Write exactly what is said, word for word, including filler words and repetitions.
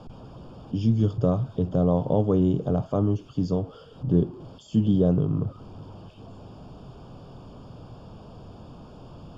Jugurtha est alors envoyé à la fameuse prison de Tullianum.